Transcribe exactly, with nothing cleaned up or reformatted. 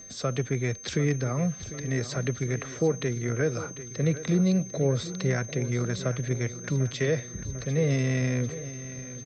certificate three down, then certificate four take you rather. Then cleaning course they are take you certificate two che, then